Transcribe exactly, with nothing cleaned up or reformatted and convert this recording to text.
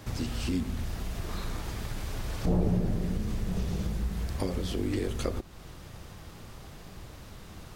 یکی آرزوی قبول